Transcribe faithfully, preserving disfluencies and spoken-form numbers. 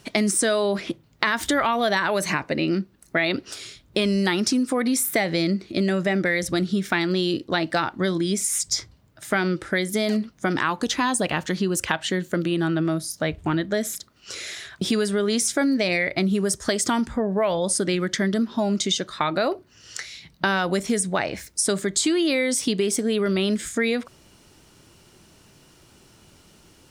And so after all of that was happening, right, in nineteen forty-seven, in November, is when he finally like got released from prison, from Alcatraz, like after he was captured from being on the most like wanted list. He was released from there and he was placed on parole. So they returned him home to Chicago uh, with his wife. So for two years, he basically remained free of